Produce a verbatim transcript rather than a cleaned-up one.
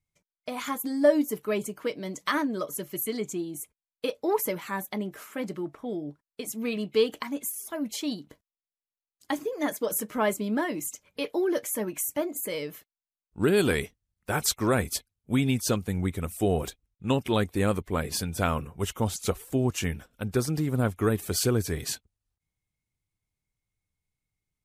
It has loads of great equipment and lots of facilities. It also has an incredible pool. It's really big and it's so cheap. I think that's what surprised me most. It all looks so expensive. Really? That's great. We need something we can afford. Not like the other place in town, which costs a fortune and doesn't even have great facilities.